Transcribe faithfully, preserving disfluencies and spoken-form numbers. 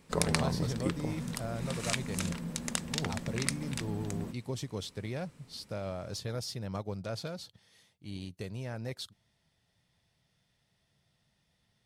going on with people. Να το κάνει και μία. Απρίλη του είκοσι είκοσι τρία στα, σε ένα σινεμά κοντά σας η ταινία Next